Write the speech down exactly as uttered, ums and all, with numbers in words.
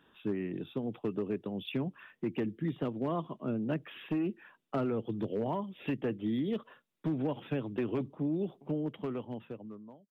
ces centres de rétention et qu'elles puissent avoir un accès à leurs droits, c'est-à-dire pouvoir faire des recours contre leur enfermement.